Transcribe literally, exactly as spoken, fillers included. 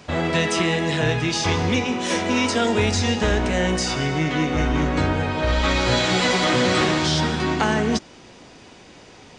的天和地寻觅一场未知的感情。爱。